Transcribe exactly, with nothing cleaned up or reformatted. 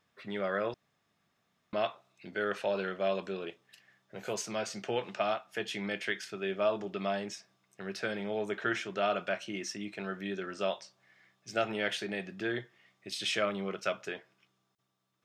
U R Ls them up and verify their availability. And of course the most important part, fetching metrics for the available domains and returning all of the crucial data back here so you can review the results. There's nothing you actually need to do, it's just showing you what it's up to.